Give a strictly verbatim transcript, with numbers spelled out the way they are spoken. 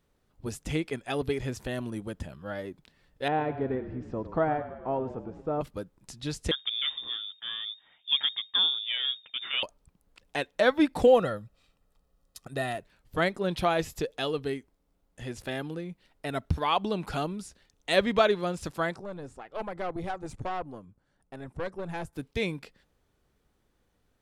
was take and elevate his family with him, right? Yeah, I get it. He sold crack, all this other stuff, but to just take at every corner that Franklin tries to elevate his family and a problem comes, everybody runs to Franklin and it's like, oh my God, we have this problem. And then Franklin has to think,